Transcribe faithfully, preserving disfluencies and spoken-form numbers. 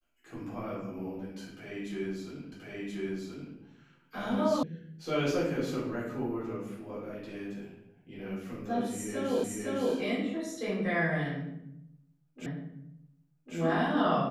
compile them all into pages and pages and pages. Oh. So it's like a sort of record of what I did, you know, from those That's years so, so years. interesting, Baron. True. Wow.